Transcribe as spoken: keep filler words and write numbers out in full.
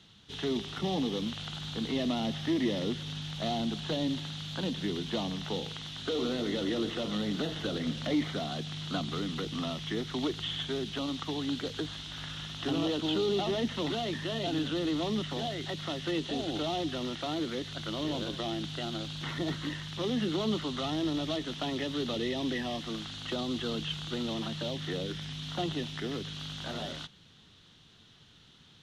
to corner them in E M I Studios and obtained an interview with John and Paul. So there we go, the Yellow Submarine's best-selling A-side number in Britain last year, for which, uh, John and Paul, you get this. And we are truly oh, grateful. Great, great. That is really wonderful. Great. X I C, it's inscribed on the side of it. That's another yeah. one for Brian's piano. Well, this is wonderful, Brian, and I'd like to thank everybody on behalf of John, George, Ringo, and myself. Yes. Thank you. Good. All right.